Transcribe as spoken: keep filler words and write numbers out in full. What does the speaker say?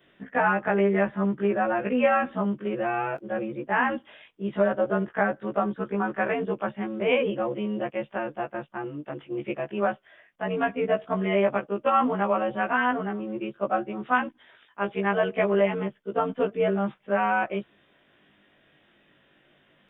que Calella s'ompli d'alegria, s'ompli de, de visitants i sobretot doncs, que tothom sortim al carrer, ens ho passem bé i gaudim d'aquestes dates tan, tan significatives. Tenim activitats, com li deia, per tothom, una bola gegant, una mini disco pels infants. Al final el que volem és que tothom surti al nostre eix